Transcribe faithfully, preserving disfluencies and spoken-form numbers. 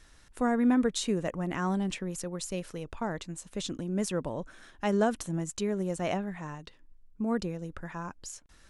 For I remember, too, that when Alan and Teresa were safely apart and sufficiently miserable, I loved them as dearly as I ever had. More dearly, perhaps.